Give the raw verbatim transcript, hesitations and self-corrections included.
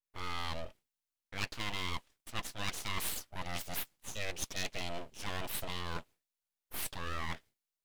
Um, that kind of puts Lexus, what is this huge gaping Jon Snow style